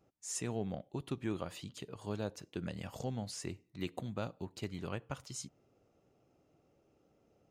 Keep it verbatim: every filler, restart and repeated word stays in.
Ses romans autobiographiques relatent de manière romancée les combats auxquels il aurait participé.